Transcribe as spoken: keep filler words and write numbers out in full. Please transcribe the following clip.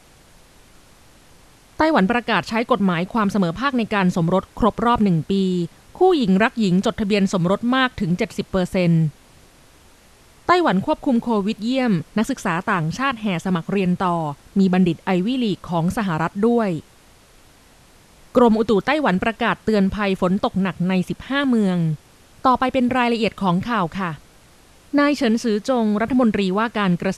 ไต้หวันประกาศใช้กฎหมายความเสมอภาคในการสมรสครบรอบหนึ่งปีคู่หญิงรักหญิงจดทะเบียนสมรสมากถึง เจ็ดสิบเปอร์เซ็นต์ ไต้หวันควบคุมโควิดเยี่ยมนักศึกษาต่างชาติแห่สมัครเรียนต่อมีบัณฑิตไอวี่ลีกของสหรัฐด้วยกรมอุตุไต้หวันประกาศเตือนภัยฝนตกหนักในสิบห้าเมืองต่อไปเป็นรายละเอียดของข่าวค่ะนายเฉินซือจงรัฐมนตรีว่าการกระ